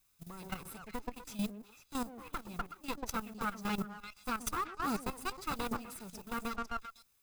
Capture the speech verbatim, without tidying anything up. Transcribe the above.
Mời đại diện cấp vị trí từ quỹ bảo hiểm thất nghiệp trong toàn ngành rà soát ở danh sách cho đơn vị sử dụng lao động